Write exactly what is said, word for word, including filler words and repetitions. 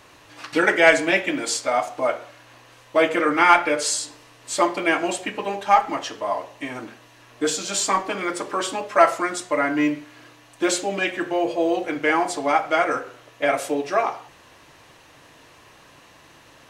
They're the guys making this stuff, but like it or not, that's something that most people don't talk much about. And this is just something, and it's a personal preference, but I mean, this will make your bow hold and balance a lot better at a full draw.